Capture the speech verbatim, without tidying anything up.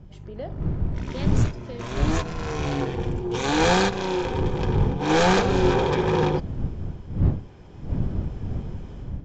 Spiele. Jetzt fällt es.